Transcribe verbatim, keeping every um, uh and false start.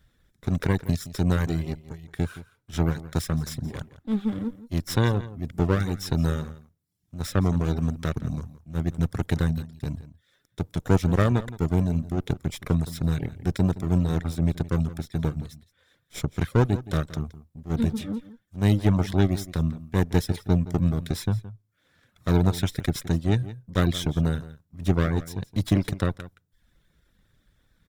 конкретні сценарії, по яких живе та сама сім'я. Uh-huh. І це відбувається на, на самому елементарному, навіть на прокидання дитини. Тобто кожен ранок повинен бути по чіткому сценарію. Дитина повинна розуміти певну послідовність. Що приходить тато, будить, uh-huh. в неї є можливість там п'ять-десять хвилин помнутися, але вона все ж таки встає, далі вона вдівається, і тільки так.